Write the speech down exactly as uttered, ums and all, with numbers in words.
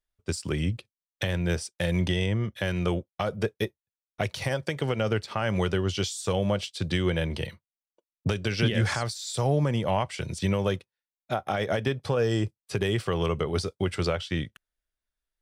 this league and this end game and the, uh, the it, I can't think of another time where there was just so much to do in end game. Like there's just, yes. you have so many options, you know, like I, I did play today for a little bit, was which was actually